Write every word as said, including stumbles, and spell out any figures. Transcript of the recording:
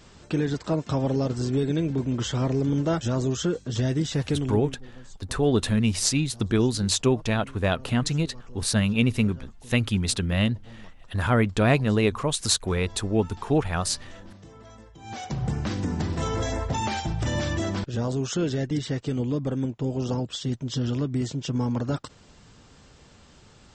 Келе жатқан хабарлар тізбегінің бүгінгі шығарылымында жазушы Жәди Шәкенұлы. The tall attorney seized the bills and stalked out without counting it or saying anything but "Thank you, Mister Man," and hurried diagonally across the square toward the courthouse. Жазушы Жәди Шәкенұлы бір мың тоғыз жүз алпыс жетінші жылы бесінші мамырда